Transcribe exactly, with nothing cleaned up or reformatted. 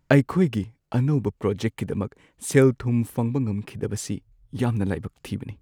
ꯑꯩꯈꯣꯏꯒꯤ ꯑꯅꯧꯕ ꯄ꯭ꯔꯣꯖꯦꯛꯀꯤꯗꯃꯛ ꯁꯦꯜ-ꯊꯨꯝ ꯐꯪꯕ ꯉꯝꯈꯤꯗꯕꯁꯤ ꯌꯥꯝꯅ ꯂꯥꯏꯕꯛ ꯊꯤꯕꯅꯤ꯫